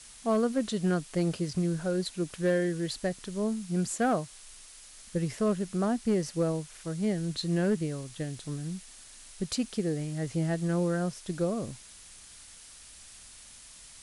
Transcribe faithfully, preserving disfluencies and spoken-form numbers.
Oliver did not think his new host looked very respectable himself, but he thought it might be as well for him to know the old gentleman, particularly as he had nowhere else to go.